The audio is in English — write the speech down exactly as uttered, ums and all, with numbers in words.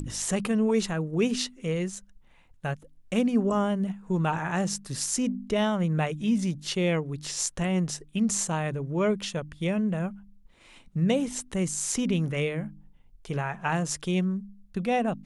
The second wish I wish is that anyone whom I ask to sit down in my easy chair which stands inside the workshop yonder may stay sitting there till I ask him to get up.